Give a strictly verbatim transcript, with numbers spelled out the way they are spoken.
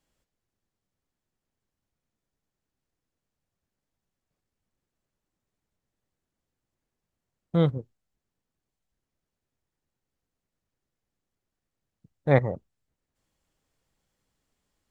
হুম হুম। হ্যাঁ হ্যাঁ।